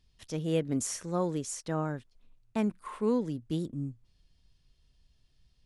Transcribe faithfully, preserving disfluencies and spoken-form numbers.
after he had been slowly starved and cruelly beaten.